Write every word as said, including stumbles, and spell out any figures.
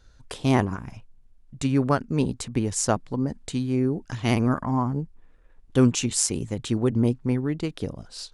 Can I? Do you want me to be a supplement to you, a hanger-on? Don't you see that you would make me ridiculous?